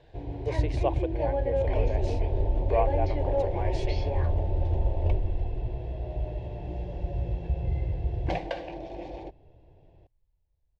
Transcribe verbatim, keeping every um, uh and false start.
The sea softened the anger of the goddess and brought down a greater mercy.